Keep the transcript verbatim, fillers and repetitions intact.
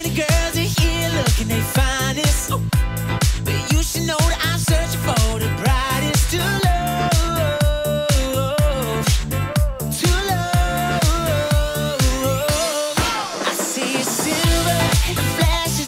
The girls are here looking their finest, but you should know that I'm searching for the brightest to love, to love. I see a silver, it flashes